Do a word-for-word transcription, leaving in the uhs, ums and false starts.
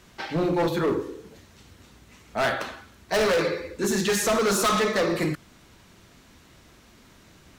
womb goes through. Alright. Anyway, this is just some of the subject that we can